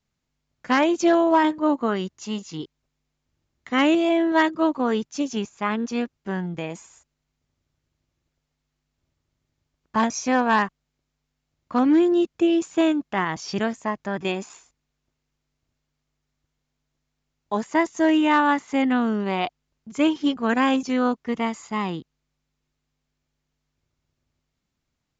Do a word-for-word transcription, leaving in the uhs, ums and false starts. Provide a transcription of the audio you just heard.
会場は午後いちじ。開演は午後いちじさんじゅっぷんです。場所はコミュニティセンター城里です。お誘い合わせの上、ぜひご来場ください。